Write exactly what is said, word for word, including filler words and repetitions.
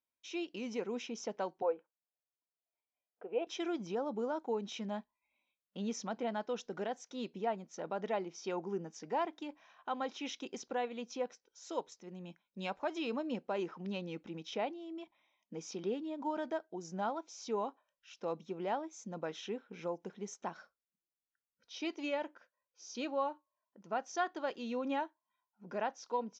и дерущейся толпой. К вечеру дело было окончено, и, несмотря на то, что городские пьяницы ободрали все углы на цигарки, а мальчишки исправили текст собственными, необходимыми, по их мнению, примечаниями, население города узнало все, что объявлялось на больших желтых листах. В четверг, сего, двадцатого июня, в городском